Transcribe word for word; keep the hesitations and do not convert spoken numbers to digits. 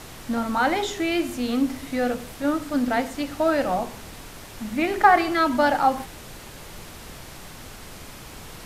Normale Schuhe sind für fünfunddreißig Euro. Will Karina aber auf